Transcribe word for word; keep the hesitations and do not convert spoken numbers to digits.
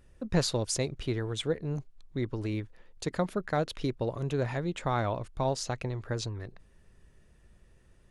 The Epistle of Saint Peter was written, we believe, to comfort God's people under the heavy trial of Paul's second imprisonment.